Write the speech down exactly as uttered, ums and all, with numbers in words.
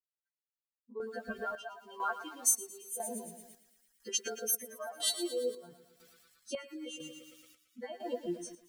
будто продолжал внимательно следить за ним. Ты что-то скрываешь, Ирина? Я вижу. Дай мне пить.